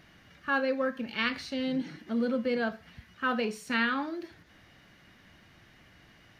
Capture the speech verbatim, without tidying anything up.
how they work in action, a little bit of how they sound.